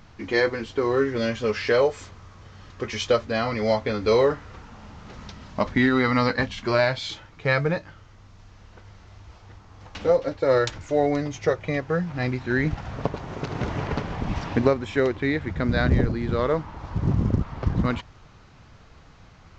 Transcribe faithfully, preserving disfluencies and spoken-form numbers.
your cabinet storage with a nice little shelf. Put your stuff down when you walk in the door. Up here we have another etched glass cabinet. So that's our Four Winds truck camper, ninety-three. We'd love to show it to you if you come down here to Lee's Auto.